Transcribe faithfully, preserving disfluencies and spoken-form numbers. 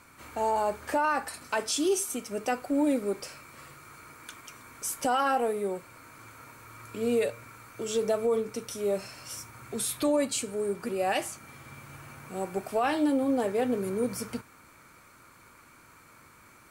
как очистить вот такую вот старую и уже довольно-таки устойчивую грязь. Буквально, ну, наверное, минут за пятнадцать.